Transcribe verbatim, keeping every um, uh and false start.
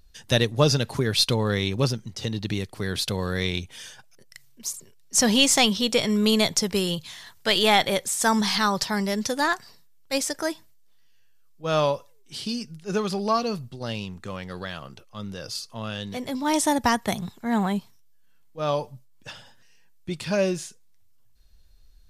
that it wasn't a queer story. It wasn't intended to be a queer story. So he's saying he didn't mean it to be, but yet it somehow turned into that, basically? Well, he there was a lot of blame going around on this. On And, and why is that a bad thing, really? Well, because